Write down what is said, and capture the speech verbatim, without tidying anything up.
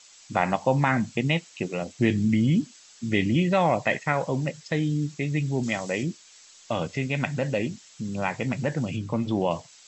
và nó có mang một cái nét kiểu là huyền bí về lý do là tại sao ông lại xây cái dinh vua mèo đấy ở trên cái mảnh đất đấy, là cái mảnh đất mà hình con rùa.